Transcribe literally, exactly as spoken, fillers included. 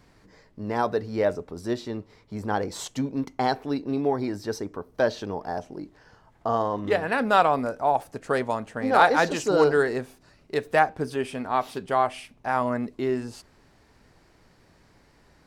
Now that he has a position, he's not a student athlete anymore. He is just a professional athlete. Um, yeah, and I'm not on the off the Trayvon train. No, I, I just, just a, wonder if if that position opposite Josh Allen is